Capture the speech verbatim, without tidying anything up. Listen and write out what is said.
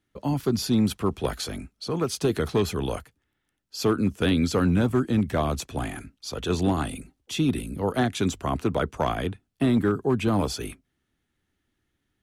often seems perplexing, so let's take a closer look. Certain things are never in God's plan, such as lying, cheating, or actions prompted by pride, anger, or jealousy.